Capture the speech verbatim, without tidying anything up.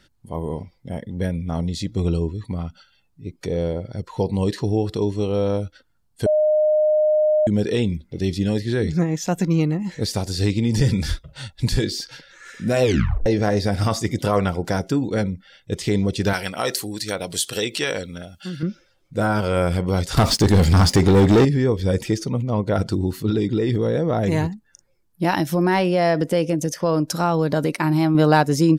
Wow, ja, ik ben nou niet supergelovig, maar ik uh, heb God nooit gehoord over uh, met één. Dat heeft hij nooit gezegd. Nee, staat er niet in, hè? Dat staat er zeker niet in. Dus nee, wij zijn hartstikke trouw naar elkaar toe. En hetgeen wat je daarin uitvoert, ja, dat bespreek je. En uh, mm-hmm. daar uh, hebben wij het hartstikke, een hartstikke leuk leven. Joh. We zeiden gisteren nog naar elkaar toe hoeveel leuk leven wij hebben eigenlijk. Ja. Ja, en voor mij uh, betekent het gewoon trouwen dat ik aan hem wil laten zien